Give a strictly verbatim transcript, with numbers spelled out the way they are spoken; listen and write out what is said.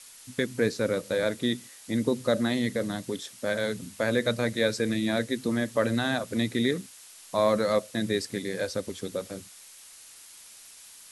पे प्रेशर रहता है यार कि इनको करना ही है, करना है कुछ। पह, पहले का था कि ऐसे नहीं यार, कि तुम्हें पढ़ना है अपने के लिए और अपने देश के लिए, ऐसा कुछ होता था।